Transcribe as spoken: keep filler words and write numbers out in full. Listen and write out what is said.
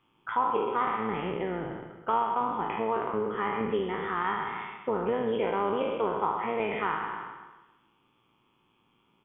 ข้อผิดพลาดตรงไหนเออก็ต้องขอโทษคุณลูกค้าจริงๆนะคะส่วนเรื่องนี้เดี๋ยวเรารีบตรวจสอบให้เลยค่ะ